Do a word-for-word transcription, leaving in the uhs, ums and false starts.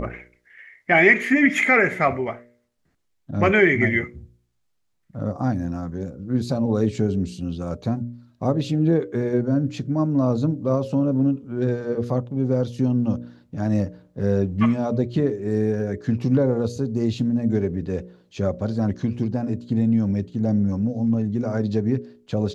var. Yani hepsine bir çıkar hesabı var. Evet, bana öyle geliyor. Evet, aynen abi. Sen olayı çözmüşsün zaten. Abi şimdi e, ben çıkmam lazım. Daha sonra bunun e, farklı bir versiyonunu, yani e, dünyadaki e, kültürler arası değişimine göre bir de şey yaparız. Yani kültürden etkileniyor mu, etkilenmiyor mu? Onunla ilgili ayrıca bir çalışma